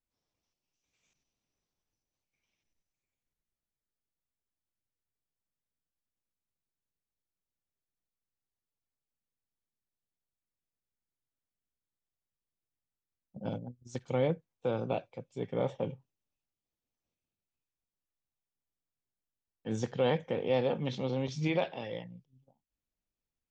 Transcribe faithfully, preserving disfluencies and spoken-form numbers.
آه، ذكريات، آه، لا كانت ذكريات حلوة. الذكريات كان يعني لا، مش مش مش دي لا يعني.